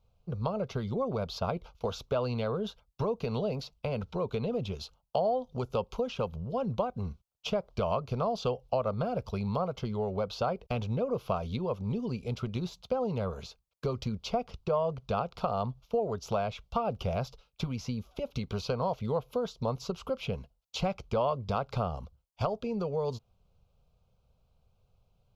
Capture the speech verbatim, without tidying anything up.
Monitor your website for spelling errors, broken links, and broken images, all with the push of one button. CheckDog can also automatically monitor your website and notify you of newly introduced spelling errors. Go to checkdog.com forward slash podcast to receive fifty percent off your first month subscription. checkdog dot com, helping the world's